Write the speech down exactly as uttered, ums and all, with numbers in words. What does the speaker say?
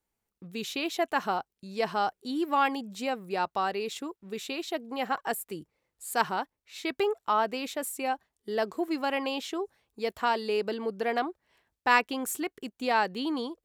विशेषतः यः ई वाणिज्य व्यापारेषु विशेषज्ञः अस्ति, सः शिपिङ्ग् आदेशस्य लघुविवरणेषु, यथा लेबल् मुद्रणं, पैकिंग् स्लिप् इत्यादीनि